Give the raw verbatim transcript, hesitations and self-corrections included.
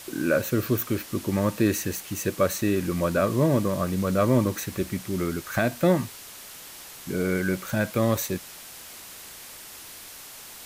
La seule chose que je peux commenter, c'est ce qui s'est passé le mois d'avant, dans les mois d'avant, donc c'était plutôt le, le printemps. Le, le printemps, c'est